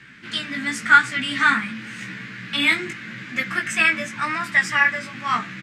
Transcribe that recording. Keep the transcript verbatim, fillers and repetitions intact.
in the viscosity high, and the quicksand is almost as hard as a wall.